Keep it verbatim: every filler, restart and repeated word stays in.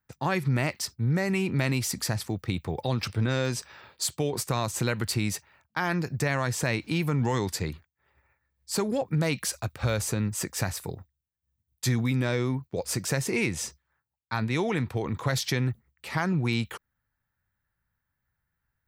I've met many, many successful people, entrepreneurs, sports stars, celebrities, and dare I say, even royalty. So what makes a person successful? Do we know what success is? And the all-important question, can we